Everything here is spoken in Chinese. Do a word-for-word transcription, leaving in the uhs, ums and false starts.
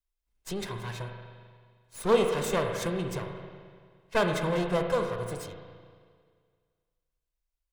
经常发生，所以才需要有生命教育，让你成为一个更好的自己。